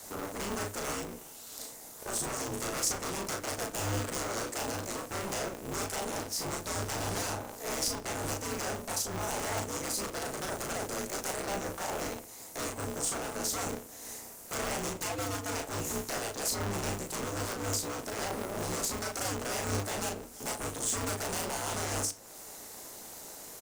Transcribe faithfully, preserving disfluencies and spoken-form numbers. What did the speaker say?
Pero por una trae, es una junta de satélite que está todo alrededor del canal de Openda, no el canal, sino todo el canal allá. Es decir, que no tenga un paso más allá, y es decir, pero pero pero entonces que está arreglando el cable, el concurso de la presión. Pero lamentablemente la consulta de la presión mediática no deja de ser otra vez, no es una trae, no es un canal, la construcción del canal la hagas.